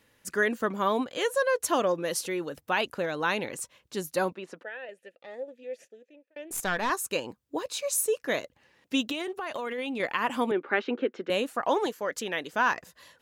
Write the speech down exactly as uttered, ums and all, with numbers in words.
Grin from home isn't a total mystery with Bite Clear aligners. Just don't be surprised if all of your sleuthing friends start asking, what's your secret? Begin by ordering your at-home impression kit today for only fourteen ninety-five.